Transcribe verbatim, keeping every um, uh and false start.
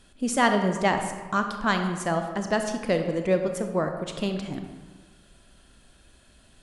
He sat at his desk, occupying himself as best he could with the driblets of work which came to him.